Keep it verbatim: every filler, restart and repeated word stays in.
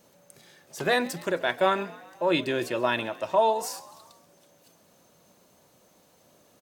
So then to put it back on, all you do is you're lining up the holes,